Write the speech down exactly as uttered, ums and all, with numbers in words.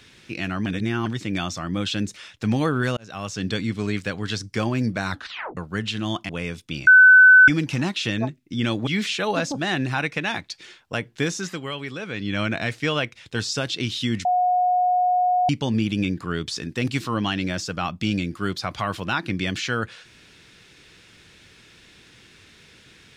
and our and now everything else, our emotions, the more we realize, Allison, don't you believe that we're just going back to the original way of being? Human connection, you know, you show us men how to connect. Like, this is the world we live in, you know, and I feel like there's such a huge people meeting in groups. And thank you for reminding us about being in groups, how powerful that can be. I'm sure